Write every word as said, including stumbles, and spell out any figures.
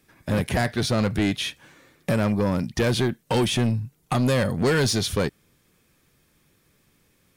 and a cactus on a beach, and I'm going desert, ocean. I'm there. Where is this place?